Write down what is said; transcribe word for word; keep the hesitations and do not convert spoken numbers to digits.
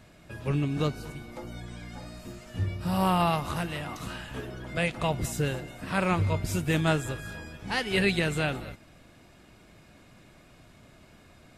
burnimda ha hali yo'q. Bay qopisi, Harran qopisi demazdik. Har yeri gazardik.